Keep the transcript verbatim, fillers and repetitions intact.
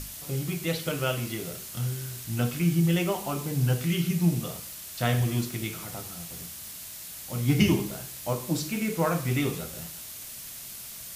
कहीं भी टेस्ट करवा लीजिएगा, नकली ही मिलेगा और मैं नकली ही दूंगा, चाहे मुझे उसके लिए घाटा खाना पड़े। और यही होता है, और उसके लिए प्रोडक्ट डिले हो जाता है।